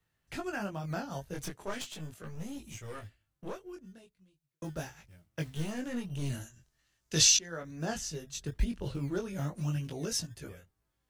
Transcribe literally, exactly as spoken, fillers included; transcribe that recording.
coming out of my mouth, it's a question for me. Sure. What would make me go back yeah. again and again to share a message to people who really aren't wanting to listen to yeah. it?